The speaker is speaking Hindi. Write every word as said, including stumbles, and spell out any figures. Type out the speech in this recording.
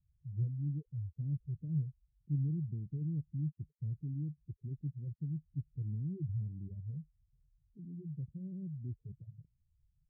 जब मुझे एहसास होता है कि मेरे बेटे ने अपनी शिक्षा के लिए पिछले कुछ वर्षों में कितना उधार लिया है, तो मुझे बहुत दुख होता है।